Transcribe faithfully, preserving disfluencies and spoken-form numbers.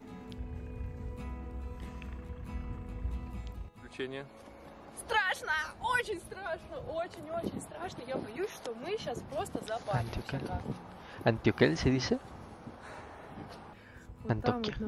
Приключения? Страшно! Очень страшно! Очень-очень страшно! Я боюсь, что мы сейчас просто запалимся. Антиокель se dice? Антокия.